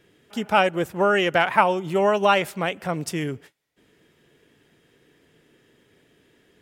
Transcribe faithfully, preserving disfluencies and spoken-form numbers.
occupied with worry about how your life might come to